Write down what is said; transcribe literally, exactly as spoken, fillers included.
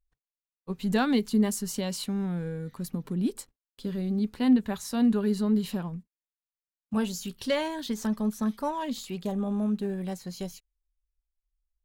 Oppidum est une association euh, cosmopolite qui réunit plein de personnes d'horizons différents. Moi, je suis Claire, j'ai cinquante-cinq ans et je suis également membre de l'association.